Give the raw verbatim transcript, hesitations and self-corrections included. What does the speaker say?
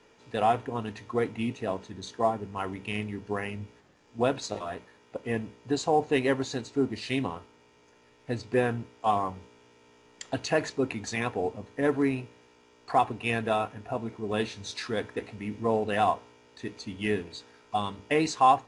that I've gone into great detail to describe in my Regain Your Brain website. And this whole thing, ever since Fukushima, has been um, a textbook example of every propaganda and public relations trick that can be rolled out to, to use. Um, Ace Hoffman